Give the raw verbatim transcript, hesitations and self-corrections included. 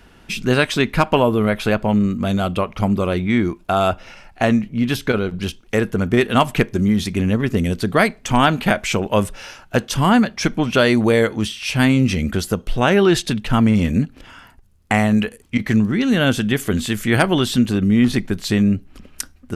There's actually a couple of them actually up on maynard dot com dot a u, uh, and you just got to just edit them a bit. And I've kept the music in and everything, and it's a great time capsule of a time at Triple J where it was changing because the playlist had come in, and you can really notice a difference if you have a listen to the music that's in the